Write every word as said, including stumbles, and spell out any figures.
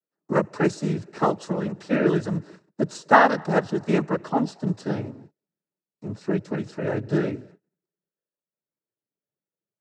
repressive cultural imperialism that started perhaps with the Emperor Constantine in three twenty-three A D.